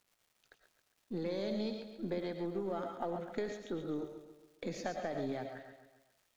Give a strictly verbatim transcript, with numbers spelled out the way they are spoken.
Lehenik bere burua aurkeztu du esatariak.